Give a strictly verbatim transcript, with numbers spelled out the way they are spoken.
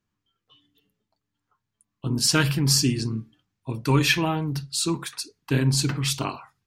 On the second season of Deutschland sucht den Superstar!